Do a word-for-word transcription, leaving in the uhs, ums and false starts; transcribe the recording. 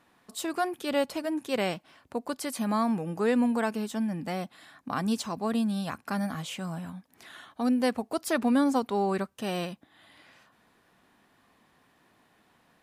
출근길에 퇴근길에 벚꽃이 제 마음 몽글몽글하게 해줬는데 많이 져버리니 약간은 아쉬워요. 어, 근데 벚꽃을 보면서도 이렇게